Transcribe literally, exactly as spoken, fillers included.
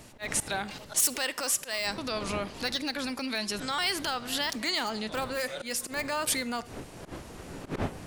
Ekstra. Super cosplaya. To dobrze. Tak jak na każdym konwencie. No, jest dobrze. Genialnie. Naprawdę jest mega przyjemna.